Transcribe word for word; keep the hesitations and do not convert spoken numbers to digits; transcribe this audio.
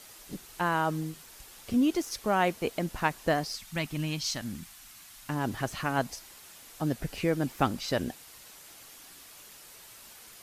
Um, can you describe the impact that regulation um, has had on the procurement function?